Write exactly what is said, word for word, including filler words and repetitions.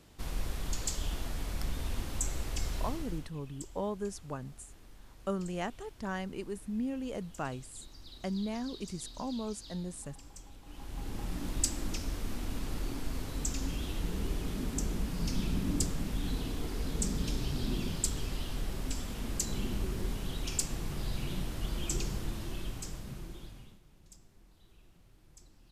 Already told you all this once, only at that time it was merely advice, and now it is almost a necessity.